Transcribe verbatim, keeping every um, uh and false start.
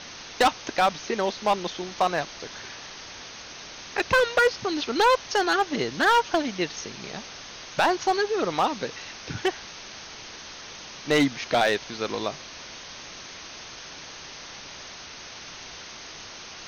Yaptık abi, seni Osmanlı Sultanı yaptık. E tam baş tanışma. Ne yapacaksın abi? Ne yapabilirsin ya? Ben sana diyorum abi. Neymiş gayet güzel olan?